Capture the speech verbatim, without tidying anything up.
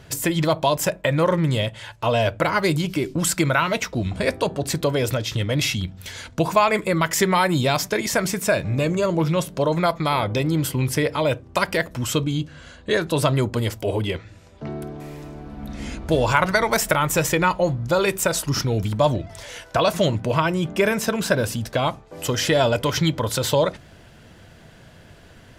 Sedí dva palce enormně, ale právě díky úzkým rámečkům je to pocitově značně menší. Pochválím i maximální jas, který jsem sice neměl možnost porovnat na denním slunci, ale tak jak působí, je to za mě úplně v pohodě. Po hardwareové stránce se jedná o velice slušnou výbavu. Telefon pohání Kirin sedm set deset, což je letošní procesor,